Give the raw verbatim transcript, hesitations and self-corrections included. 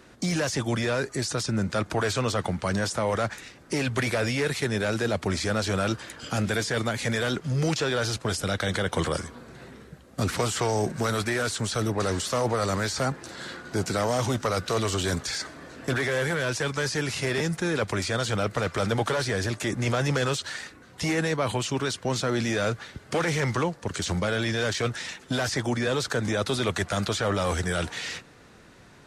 Y la seguridad es trascendental, por eso nos acompaña hasta ahora el brigadier general de la Policía Nacional, Andrés Serna. General, muchas gracias por estar acá en Caracol Radio. Alfonso, buenos días, un saludo para Gustavo, para la mesa de trabajo y para todos los oyentes. El brigadier general Serna es el gerente de la Policía Nacional para el Plan Democracia, es el que ni más ni menos tiene bajo su responsabilidad, por ejemplo, porque son varias líneas de acción, la seguridad de los candidatos, de lo que tanto se ha hablado, general.